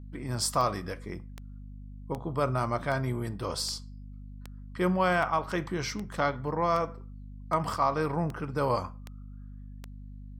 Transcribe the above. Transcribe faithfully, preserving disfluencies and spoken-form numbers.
ئینستاڵی دەکەیت وەکو بەرنامەکانی ویندۆس. پێم وایە ئەڵقەی پێشوو کاک بڕوات ئەم خاڵەی ڕوون کردەوە